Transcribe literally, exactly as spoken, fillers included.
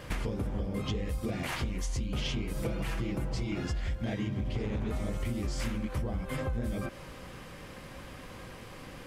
Falling all jet black, can't see shit, but I feel the tears. Not even caring if my peers see me cry. Then I